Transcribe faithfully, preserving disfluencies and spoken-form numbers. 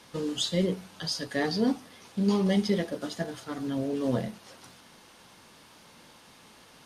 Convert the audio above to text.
Però l'ocell a sa casa ni molt menys era capaç d'agafar-ne un ouet.